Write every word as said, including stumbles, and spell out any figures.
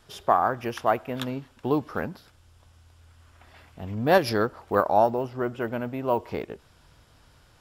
spar, just like in the blueprints, and measure where all those ribs are going to be located.